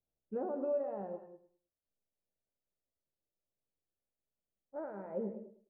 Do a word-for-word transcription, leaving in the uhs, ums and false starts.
No es Honduras. Ay.